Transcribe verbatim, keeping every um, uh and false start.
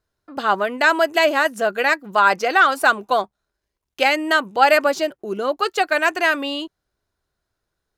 भावंडांमदल्या ह्या झगड्यांक वाजेलां हांव सामकों. केन्ना बरे भशेन उलोवंकच शकनात रे आमी?